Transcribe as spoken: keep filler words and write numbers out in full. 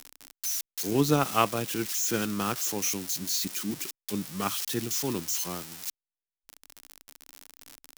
Rosa arbeitet für ein Marktforschungsinstitut und macht Telefonumfragen.